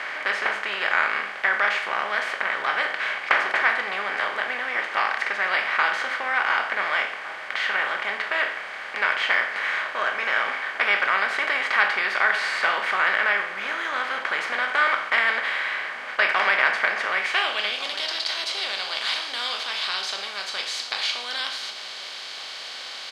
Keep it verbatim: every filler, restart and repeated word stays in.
This is the um, Airbrush Flawless, and I love it. You guys have tried the new one though. Let me know your thoughts, because I like have Sephora up, and I'm like, should I look into it? Not sure. Well, let me know. Okay, but honestly, these tattoos are so fun, and I really love the placement of them. And like all my dance friends are like, so when are you gonna get a tattoo? And I'm like, I don't know if I have something that's like special enough